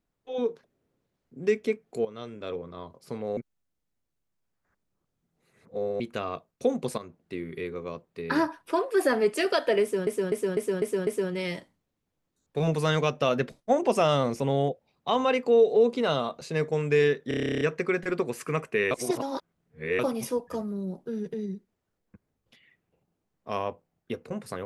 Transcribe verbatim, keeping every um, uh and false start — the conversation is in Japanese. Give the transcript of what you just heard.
で結構なんだろうな、その、お見た、ポンポさんっていう映画があって、あ、ポンプさんめっちゃ良かったですよね。ですよね。ですよね。ですよね。ですよね。ですよね。ポンポさんよかった。で、ポンポさん、その、あんまりこう、大きなシネコンでややってくれてるとこ少なくて、してた。えー、確かにそうかも。うんうん。あ、いや、ポンポさん